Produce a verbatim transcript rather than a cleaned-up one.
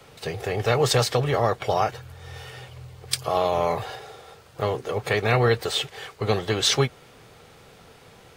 Same thing. That was S W R plot. Uh, oh, okay, now we're at this. We're going to do a sweep.